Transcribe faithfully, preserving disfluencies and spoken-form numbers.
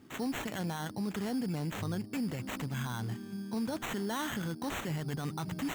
fondsen ernaar om het rendement van een index te behalen. Omdat ze lagere kosten hebben dan actief